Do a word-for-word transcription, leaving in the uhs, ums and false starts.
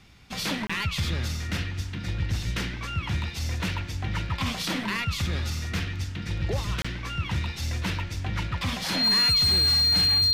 Action. Action. Action. Action. Action.